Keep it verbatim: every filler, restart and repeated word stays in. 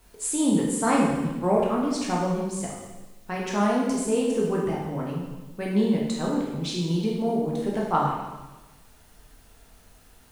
Seeing that Simon brought on his trouble himself by trying to save the wood that morning when Nina told him she needed more wood for the fire.